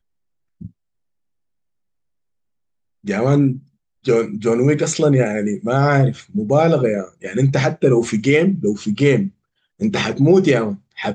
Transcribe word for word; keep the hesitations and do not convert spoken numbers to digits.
يا مان، جون جون ويك اصلا يعني ما عارف مبالغه يا مان. يعني انت حتى لو في جيم لو في جيم انت حتموت يا مان.